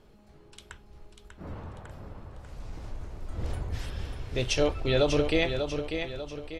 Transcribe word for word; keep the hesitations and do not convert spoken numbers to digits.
De hecho, cuidado porque, cuidado porque, cuidado porque.